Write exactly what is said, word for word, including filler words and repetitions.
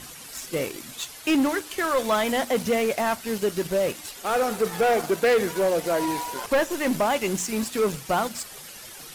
stage. In North Carolina, a day after the debate. I don't debate, debate as well as I used to. President Biden seems to have bounced